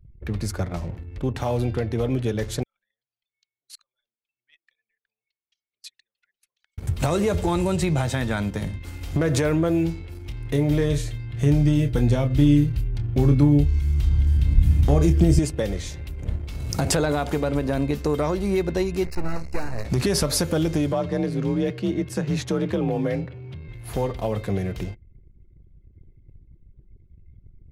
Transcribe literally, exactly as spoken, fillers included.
Activities कर रहा हूँ। टू थाउजेंड ट्वेंटी वन में जो इलेक्शन, राहुल जी आप कौन कौन सी भाषाएं जानते हैं? मैं जर्मन, इंग्लिश, हिंदी, पंजाबी, उर्दू और इतनी सी स्पेनिश। अच्छा लगा आपके बारे में जान के। तो राहुल जी ये बताइए कि चुनाव क्या है? देखिए सबसे पहले तो ये बात कहनी जरूरी है कि it's a historical moment for our community.